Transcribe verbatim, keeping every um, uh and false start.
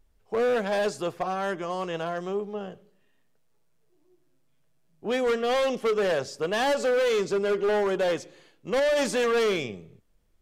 Where has the fire gone in our movement? We were known for this. The Nazarenes in their glory days. Noisy ring.